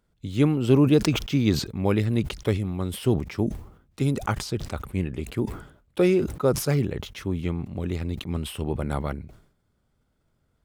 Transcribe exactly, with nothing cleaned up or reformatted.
یِم ضٔروٗرِیاتٕکۍ چیٖز مٔلۍ ہینٕکۍ تۄہہِ منصوٗبہٕ چھِو تِہنٛدِ اٹھ سٕٹۍ تخمینہٕ لیکھِو تُہۍ کۭژاہہِ لٹہِ چھِو یِم مٔلۍ ہینٕکۍ منصوٗبہٕ بناوان۔